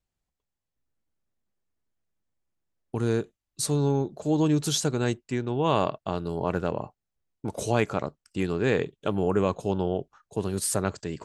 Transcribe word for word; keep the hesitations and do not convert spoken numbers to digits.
俺、その行動に移したくないっていうのは、あの、あれだわ。まあ怖いからっていうので、いやもう俺はこの行動に移さなくていい